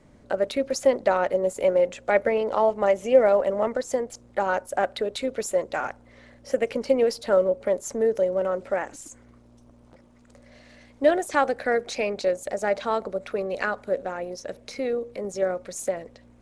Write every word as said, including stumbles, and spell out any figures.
of a two percent dot in this image by bringing all of my zero and one percent dots up to a two percent dot, so the continuous tone will print smoothly when on press. Notice how the curve changes as I toggle between the output values of two and zero percent.